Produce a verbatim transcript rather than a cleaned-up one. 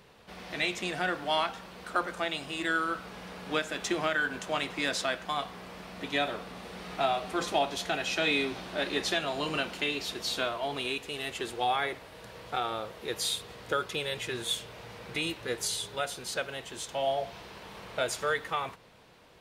An eighteen hundred watt carpet cleaning heater with a two hundred twenty P S I pump together. Uh, first of all, just kind of show you, uh, it's in an aluminum case. It's uh, only eighteen inches wide. Uh, it's thirteen inches deep. It's less than seven inches tall. Uh, it's very compact.